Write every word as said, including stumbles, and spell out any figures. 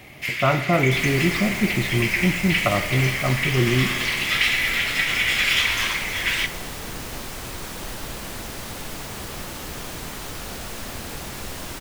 Pertanto le sue ricerche si sono concentrate nel campo degli